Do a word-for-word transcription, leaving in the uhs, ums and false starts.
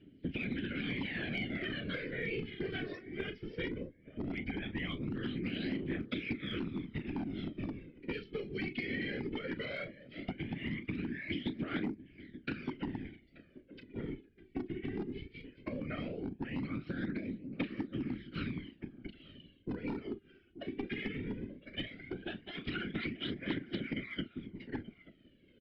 If I'm in a heavy memory, that's the single. We could have the album version, right? It's the weekend, baby. Friday. Oh no, rain on Saturday. Rain.